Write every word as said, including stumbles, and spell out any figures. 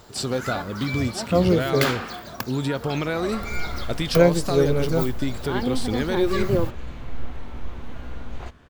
sveta, biblický, že reálne ľudia pomreli a tí, čo ostali, akože boli tí, ktorí proste neverili.